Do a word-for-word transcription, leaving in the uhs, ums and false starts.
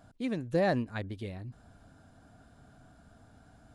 Even then, I began.